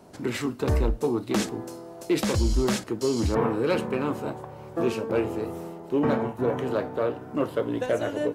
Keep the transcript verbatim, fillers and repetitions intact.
Resulta que al poco tiempo esta cultura, que podemos llamar de la esperanza, desaparece por una cultura que es la actual norteamericana.